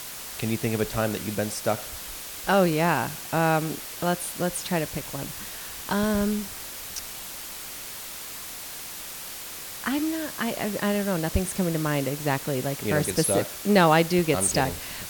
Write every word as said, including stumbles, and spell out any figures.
Can you think of a time that you've been stuck? Oh yeah. Um, let's let's try to pick one. Um, I'm not. I, I I don't know. Nothing's coming to mind exactly. Like you for a specific. No, I do get I'm stuck. Kidding.